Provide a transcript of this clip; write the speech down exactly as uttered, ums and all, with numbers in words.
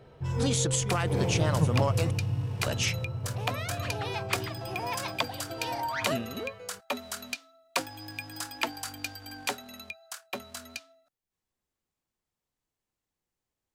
Please subscribe to the channel for more English.